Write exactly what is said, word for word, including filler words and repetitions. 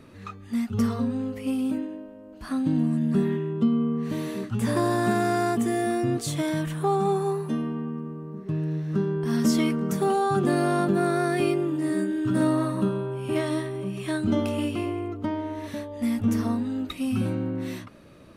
내 텅 빈 방문을 닫은 채로 아직도 남아있는 너의 향기 내 텅 빈